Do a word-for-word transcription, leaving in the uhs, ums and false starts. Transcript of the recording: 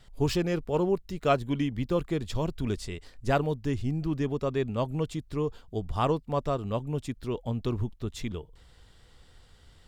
হোসেনের পরবর্তী কাজগুলি বিতর্কের ঝড় তুলেছে, যার মধ্যে হিন্দু দেবতাদের নগ্ন চিত্র ও ভারত মাতার নগ্ন চিত্র অন্তর্ভুক্ত ছিল।